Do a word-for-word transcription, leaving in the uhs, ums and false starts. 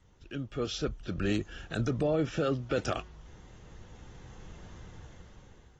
imperceptibly, and the boy felt better.